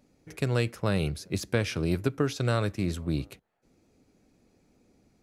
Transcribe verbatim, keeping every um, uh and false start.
can lay claims, especially if the personality is weak.